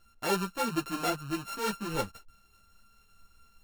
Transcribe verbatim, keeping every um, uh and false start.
I was afraid that you might have been chasing him.